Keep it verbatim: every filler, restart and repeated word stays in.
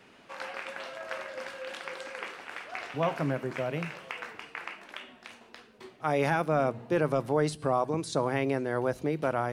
Welcome, everybody. I have a bit of a voice problem, so hang in there with me, but I